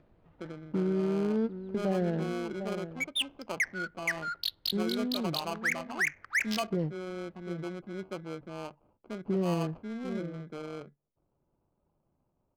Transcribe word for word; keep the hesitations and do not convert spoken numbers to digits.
음, 네. 이거를 편집할 수가 없으니까 그냥 이것저것 알아보다가 김밥집 가면 너무 재밌어 보여서 그래서 제가 질문이 있는데